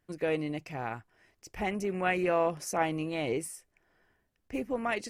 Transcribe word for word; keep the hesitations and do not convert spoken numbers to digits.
going in a car. Depending where your signing is, people might just